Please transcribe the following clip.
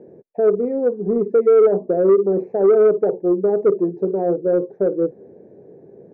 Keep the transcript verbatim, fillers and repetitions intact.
Heddiw ymhlith ei aelodau mae llawer o bobl nad ydynt yn arfer crefydd.